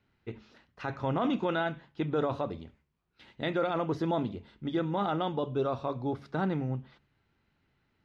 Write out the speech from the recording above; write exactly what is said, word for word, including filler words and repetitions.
تکانا میکنن که براخا بگیم. یعنی داره الان بسه ما میگه میگه ما الان با براخا گفتنمون